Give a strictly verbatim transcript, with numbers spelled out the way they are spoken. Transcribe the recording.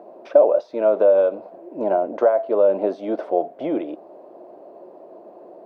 show us, you know, the, you know, Dracula and his youthful beauty.